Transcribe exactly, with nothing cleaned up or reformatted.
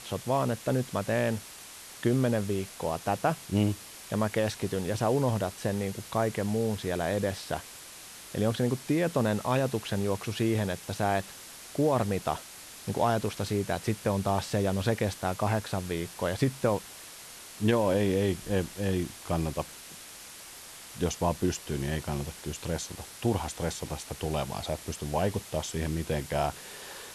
Sot vaan, että nyt mä teen kymmenen viikkoa tätä mm. ja mä keskityn ja sä unohdat sen niin kuin kaiken muun siellä edessä. Eli onko se niin kuin tietoinen ajatuksen juoksu siihen, että sä et kuormita niin kuin ajatusta siitä, että sitten on taas se ja no se kestää kahdeksan viikkoa ja sitten on... Joo, ei, ei, ei, ei kannata, jos vaan pystyy, niin ei kannata kyllä stressata. Turha stressata sitä tulevaa. Sä et pysty vaikuttaa siihen mitenkään.